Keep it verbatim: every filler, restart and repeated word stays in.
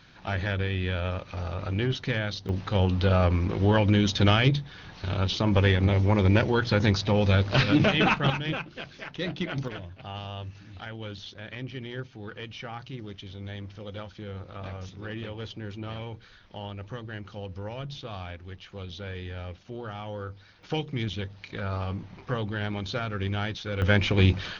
I had a, uh, a newscast called um, World News Tonight. Uh, somebody in one of the networks, I think, stole that uh, name from me. Can't keep them for long. Um, I was uh, engineer for Ed Shockey, which is a name Philadelphia uh, radio listeners know, on a program called Broadside, which was a uh, four-hour folk music um, program on Saturday nights that eventually